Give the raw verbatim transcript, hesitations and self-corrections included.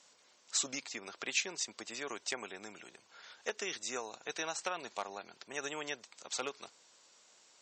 субъективных причин симпатизируют тем или иным людям. Это их дело, это иностранный парламент. Мне до него нет абсолютно